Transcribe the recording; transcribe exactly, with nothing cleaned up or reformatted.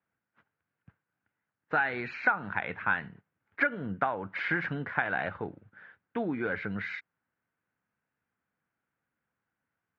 在上海滩正道驰骋开来后，杜月笙